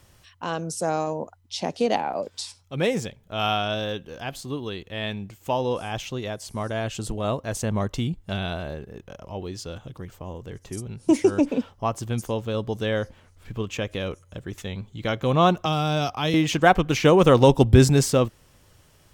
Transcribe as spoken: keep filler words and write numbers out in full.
Um, so check it out. Amazing. Uh, absolutely. And follow Ashley at SmartAsh as well, S M R T. Uh, always a, a great follow there too. And I'm sure lots of info available there for people to check out everything you got going on. Uh, I should wrap up the show with our local business of